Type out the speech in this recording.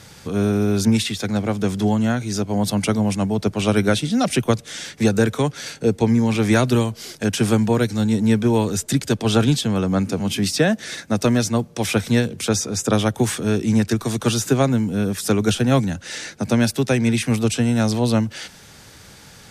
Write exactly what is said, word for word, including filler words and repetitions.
y, zmieścić tak naprawdę w dłoniach i za pomocą czego można było te pożary gasić. Na przykład wiaderko, y, pomimo że wiadro y, czy węborek no, nie, nie było stricte pożarniczym elementem oczywiście, natomiast no, powszechnie przez strażaków y, i nie tylko wykorzystywanym y, w celu gaszenia ognia. Natomiast tutaj mieliśmy już do czynienia z wozem